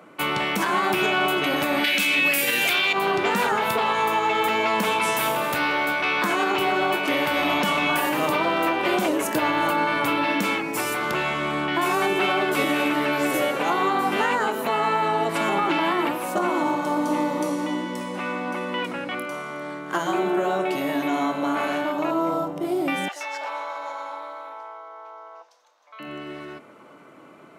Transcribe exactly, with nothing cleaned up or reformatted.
I'm broken with all my faults. I'm broken, all my hope is gone. I'm broken with all my faults, all my faults. I'm broken, all my hope is gone.